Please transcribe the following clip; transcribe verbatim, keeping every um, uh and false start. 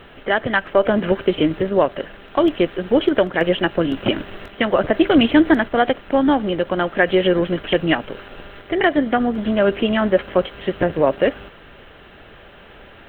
straty na kwotę dwóch tysięcy złotych. Ojciec zgłosił tą kradzież na policję. W ciągu ostatniego miesiąca nastolatek ponownie dokonał kradzieży różnych przedmiotów. Tym razem z domu zginęły pieniądze w kwocie trzysta złotych,